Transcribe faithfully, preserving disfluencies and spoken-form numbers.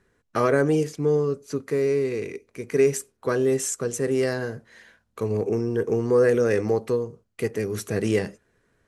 Ahora mismo, ¿tú qué, qué crees? ¿Cuál es, cuál sería como un, un modelo de moto que te gustaría?